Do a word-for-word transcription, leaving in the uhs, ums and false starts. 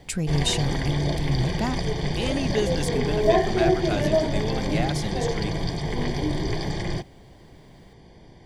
Radio show, and we'll be right back. Any business can benefit from advertising to the oil and gas industry.